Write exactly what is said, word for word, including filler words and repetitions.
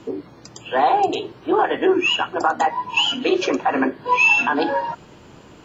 Say, you ought to do something about that speech impediment, honey.